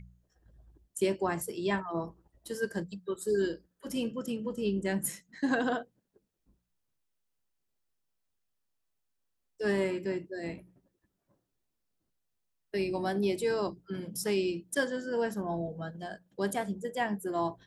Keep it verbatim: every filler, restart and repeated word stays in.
结果还是一样哦，就是肯定都是不听不听不听这样子。对对对，所以我们也就嗯，所以这就是为什么我们的我的家庭是这样子咯。